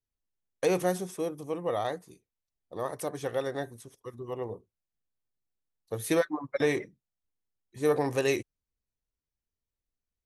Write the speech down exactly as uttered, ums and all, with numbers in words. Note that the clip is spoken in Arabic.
ايوه فيها سوفت وير ديفلوبر عادي. انا واحد صاحبي شغال هناك سوفت وير ديفلوبر. طب سيبك من فالي، سيبك من فالي.